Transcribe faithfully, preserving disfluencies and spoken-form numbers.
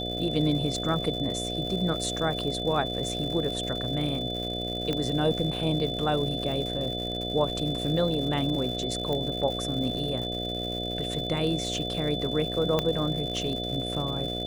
Even in his drunkenness, he did not strike his wife as he would have struck a man. It was an open-handed blow he gave her, what in familiar language is called a box on the ear. But for days she carried the record of it on her cheek in five